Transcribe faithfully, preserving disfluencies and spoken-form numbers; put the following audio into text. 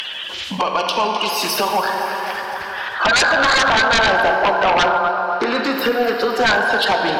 batho ba utlwisisa gore ga ke nagana e le ditshebeletso tsa setšhabeng